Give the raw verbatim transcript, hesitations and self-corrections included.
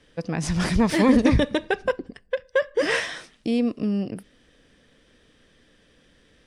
Вот моя собака на фоне. И